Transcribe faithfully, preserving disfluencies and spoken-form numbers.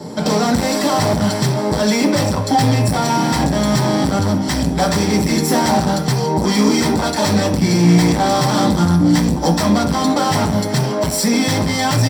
Uyu mpaka na kiyama, okamba kamba, sini azi